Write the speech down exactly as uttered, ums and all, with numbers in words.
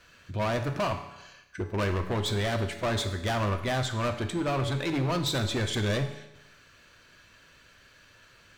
Supply at the pump. triple A reports that the average price of a gallon of gas went up to two dollars and eighty-one cents yesterday.